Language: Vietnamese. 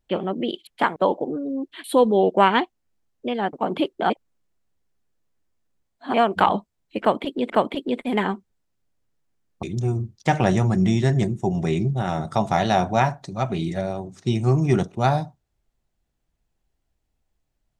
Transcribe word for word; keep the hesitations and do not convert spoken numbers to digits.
kiểu nó bị giảng tấu cũng xô bồ quá ấy. Nên là còn thích đấy. Thế còn cậu thì cậu thích như cậu thích như thế nào? Biển Thương chắc là do mình đi đến những vùng biển mà không phải là quá quá bị ờ, thiên hướng du lịch quá.